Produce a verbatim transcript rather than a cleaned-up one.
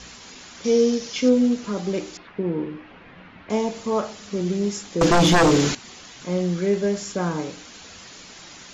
Taichung Public School, Airport Police Station, and Riverside.